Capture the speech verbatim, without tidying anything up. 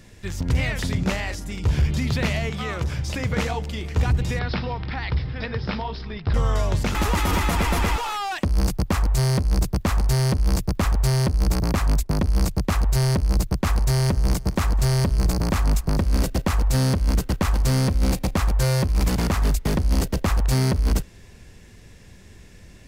This M C Nasty, D J A M, Steve Aoki, got the dance floor packed, and it's mostly girls. What?